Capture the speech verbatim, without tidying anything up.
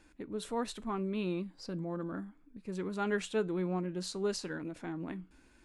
"It was forced upon me," said Mortimer, "because it was understood that we wanted a solicitor in the family."